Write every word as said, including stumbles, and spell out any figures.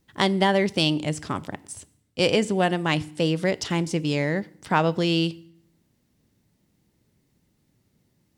Another thing is conference. It is one of my favorite times of year, probably